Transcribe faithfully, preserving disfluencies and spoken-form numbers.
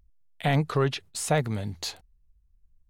Anchorage segment.